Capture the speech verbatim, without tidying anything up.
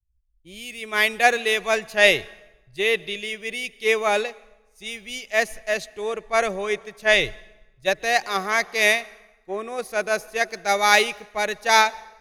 ई reminder label छै जे delivery केवल सीवीएस स्टोर पर होइत छै जतय अहाँकेँ कोनो सदस्यक दवाइक पर्चा